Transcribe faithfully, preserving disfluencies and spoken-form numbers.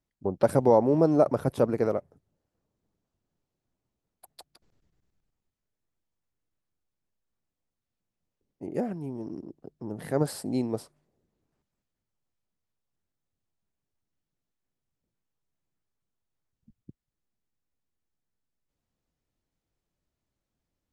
منتخبه عموما لا، ما خدش قبل كده لا. يعني من من خمس سنين مثلا.